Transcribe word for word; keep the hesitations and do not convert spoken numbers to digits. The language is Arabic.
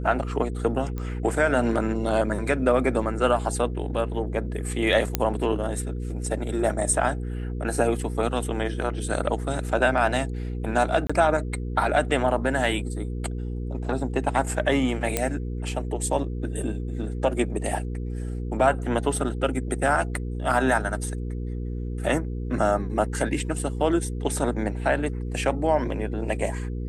عندك شويه خبره. وفعلا من من جد وجد ومن زرع حصاد. وبرضه بجد في ايه في القران بتقول لا يسأل الانسان الا ما سعى وان سعيه سوف يرى ثم يجزى الجزاء الاوفى. فده معناه ان على قد تعبك على قد ما ربنا هيجزيك. انت لازم تتعب في اي مجال عشان توصل لل- للتارجت بتاعك. وبعد ما توصل للتارجت بتاعك علي على نفسك، فاهم؟ ما ما تخليش نفسك خالص توصل من حالة تشبع من النجاح.